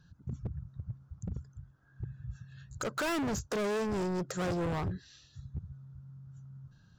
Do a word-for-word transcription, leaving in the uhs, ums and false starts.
Какая настроение не твое.